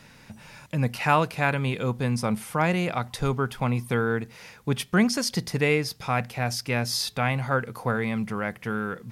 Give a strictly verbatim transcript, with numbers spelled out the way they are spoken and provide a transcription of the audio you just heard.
And the Cal Academy opens on Friday, October twenty-third, which brings us to today's podcast guest, Steinhardt Aquarium Director